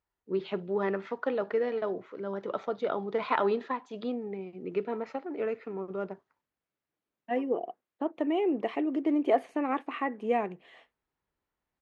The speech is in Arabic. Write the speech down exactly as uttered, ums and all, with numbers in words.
ويحبوها. أنا بافكّر لو كده لو ف لو هتبقى فاضية أو متاحة أو ينفع تيجي ن نجيبها مثلًا، إيه رأيك في الموضوع ده؟ أيوه، طب تمام، ده حلو جدًا إن أنتِ أساسًا عارفة حد يعني.